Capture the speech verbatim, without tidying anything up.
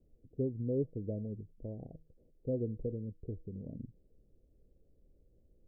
kills most of them with its claws, seldom putting a puss in one.